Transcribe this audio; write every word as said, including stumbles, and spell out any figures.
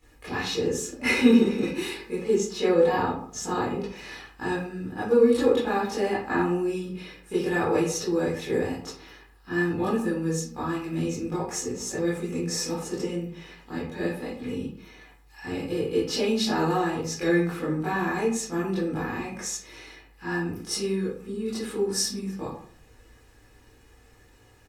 clashes with his chilled out side. Um, but we talked about it and we figured out ways to work through it. Um, one of them was buying amazing boxes, so everything's slotted in like perfectly. Uh, it, it changed our lives, going from bags, random bags, um, to beautiful smooth box.